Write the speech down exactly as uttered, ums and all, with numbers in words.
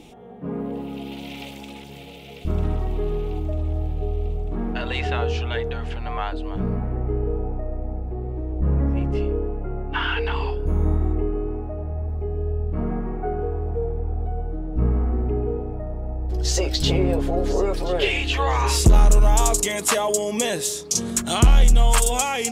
At least I should like dirt from the Mazma. C T. Nah, no. Six chill, fool, for real, for real. Slide on the house, guarantee I won't miss. I know, I